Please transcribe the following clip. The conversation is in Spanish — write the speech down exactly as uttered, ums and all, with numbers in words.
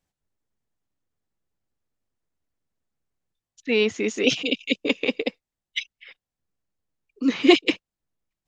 Sí, sí, sí.